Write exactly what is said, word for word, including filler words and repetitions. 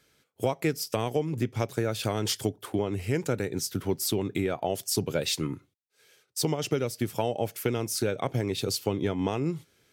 Rock geht es darum, die patriarchalen Strukturen hinter der Institution Ehe aufzubrechen. Zum Beispiel, dass die Frau oft finanziell abhängig ist von ihrem Mann,